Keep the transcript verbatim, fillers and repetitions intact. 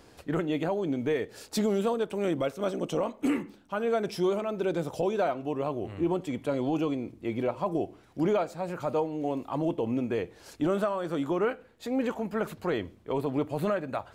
이런 얘기하고 있는데 지금 윤석열 대통령이 말씀하신 것처럼 한일 간의 주요 현안들에 대해서 거의 다 양보를 하고 음. 일본 측 입장에 우호적인 얘기를 하고 우리가 사실 가져온 건 아무것도 없는데 이런 상황에서 이거를 식민지 콤플렉스 프레임 여기서 우리가 벗어나야 된다.